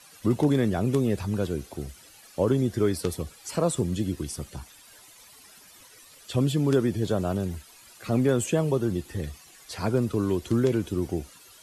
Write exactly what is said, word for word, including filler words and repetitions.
물고기는 양동이에 담가져 있고 얼음이 들어있어서 살아서 움직이고 있었다. 점심 무렵이 되자 나는 강변 수양버들 밑에 작은 돌로 둘레를 두르고